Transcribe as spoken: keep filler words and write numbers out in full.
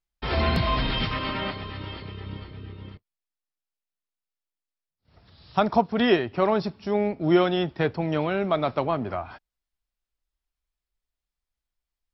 한 커플이 결혼식 중 우연히 대통령을 만났다고 합니다.